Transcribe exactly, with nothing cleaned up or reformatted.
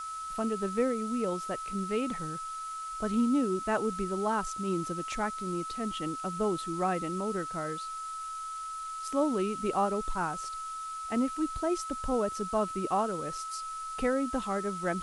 under the very wheels that conveyed her, but he knew that would be the last means of attracting the attention of those who ride in motor cars. Slowly the auto passed, and if we placed the poets above the autoists, carried the heart of Rem